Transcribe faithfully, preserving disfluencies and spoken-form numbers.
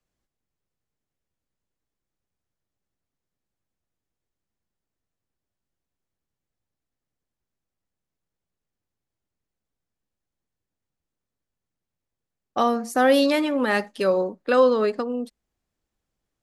Ờ, sorry nhá, nhưng mà kiểu lâu rồi không